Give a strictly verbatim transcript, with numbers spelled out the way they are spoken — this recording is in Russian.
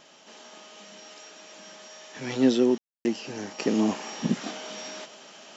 Меня зовут кино.